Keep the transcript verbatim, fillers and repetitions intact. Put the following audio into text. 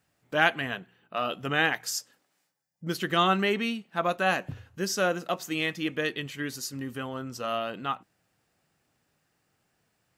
Batman, uh, the Max, Mister Gon, maybe? How about that? This, uh, this ups the ante a bit, introduces some new villains, uh, not